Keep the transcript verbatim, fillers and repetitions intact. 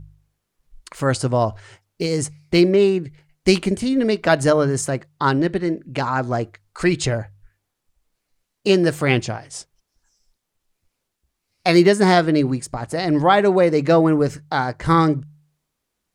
first of all, is they made, they continue to make Godzilla this like omnipotent god-like creature in the franchise. And he doesn't have any weak spots. And right away they go in with uh, Kong